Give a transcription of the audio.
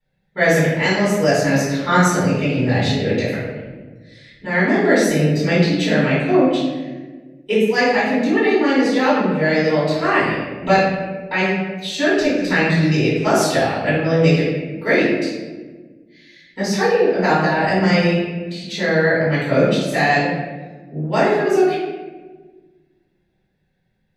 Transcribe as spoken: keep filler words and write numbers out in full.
whereas like an endless list, and I was constantly thinking that I should do it differently. And I remember saying to my teacher, my coach, it's like I can do an A-minus job in very little time, but I should take the time to do the A-plus job and really make it great. I was talking about that, and my teacher and my coach said, what if it was okay